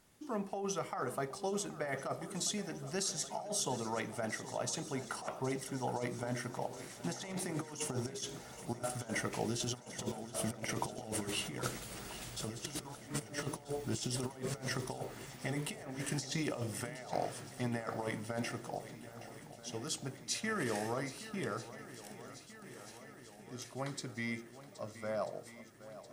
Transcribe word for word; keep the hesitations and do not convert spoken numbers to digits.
Superimpose the heart, if I close it back up, you can see that this is also the right ventricle. I simply cut right through the right ventricle. And the same thing goes for this left ventricle. This is also the left ventricle over here. So this is the right ventricle, this is the right ventricle. And again, we can see a valve in that right ventricle. So this material right here is going to be a valve.